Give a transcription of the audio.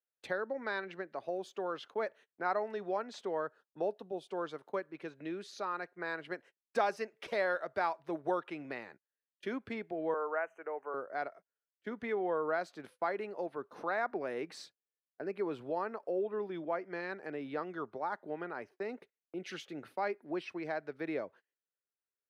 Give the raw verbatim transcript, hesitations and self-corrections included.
Terrible management. The whole store has quit. Not only one store, multiple stores have quit because new Sonic management doesn't care about the working man. Two people were arrested over at a, two people were arrested fighting over crab legs. I think it was one elderly white man and a younger black woman, I think. Interesting fight. Wish we had the video.